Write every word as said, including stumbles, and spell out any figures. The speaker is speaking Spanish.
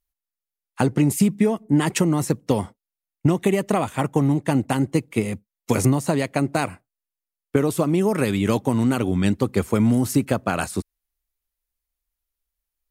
Al principio, Nacho no aceptó. No quería trabajar con un cantante que, pues, no sabía cantar. Pero su amigo reviró con un argumento que fue música para sus